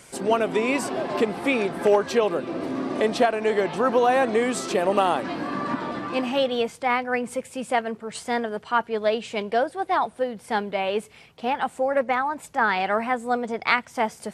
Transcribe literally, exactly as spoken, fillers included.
One of these can feed four children. In Chattanooga, Drew Balea, News Channel nine. In Haiti, a staggering sixty-seven percent of the population goes without food some days, can't afford a balanced diet, or has limited access to